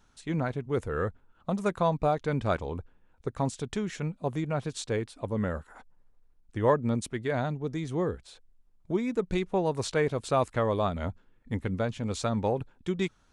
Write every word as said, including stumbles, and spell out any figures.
united with her under the compact entitled The Constitution of the United States of America. The ordinance began with these words: "We, the people of the state of South Carolina, in convention assembled, do declare